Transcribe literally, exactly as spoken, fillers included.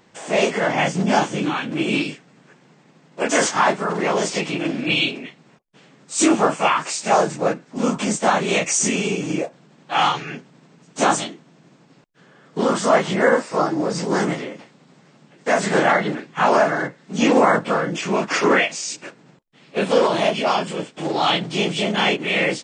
Faker has nothing on me. But just hyper-realistic even mean. Super Fox does what Lucas.exe, um, doesn't. Looks like your fun was limited. That's a good argument. However, you are burned to a crisp. If Little Hedgehogs with blood gives you nightmares,